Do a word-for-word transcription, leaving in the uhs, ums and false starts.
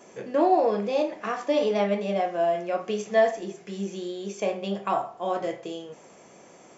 no then after eleven eleven your business is busy sending out all the thing